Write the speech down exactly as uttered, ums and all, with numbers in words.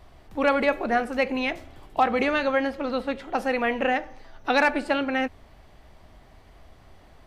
पूरा वीडियो आपको ध्यान से देखनी है। और वीडियो में गवर्नेंस पहले दोस्तों एक छोटा सा रिमाइंडर है, अगर आप इस चैनल पर नए